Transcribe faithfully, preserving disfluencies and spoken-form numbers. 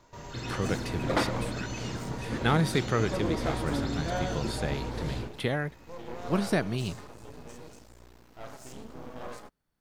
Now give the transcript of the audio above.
productivity software. Now, when I say productivity software, sometimes people say to me, Jared, what does that mean?